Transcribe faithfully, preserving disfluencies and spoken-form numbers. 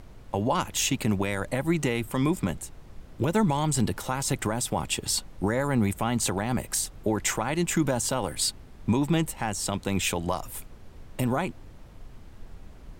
a watch she can wear every day for movement. Whether mom's into classic dress watches, rare and refined ceramics, or tried and true bestsellers, Movement has something she'll love. And right